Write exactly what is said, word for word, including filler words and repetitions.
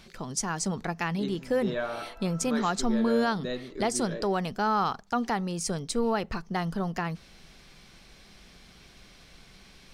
ของชาวสมุทรปราการให้ดีขึ้นอย่างเช่นหอชมเมืองและส่วนตัวเนี่ยก็ต้องการมีส่วนช่วยผลักดันโครงการ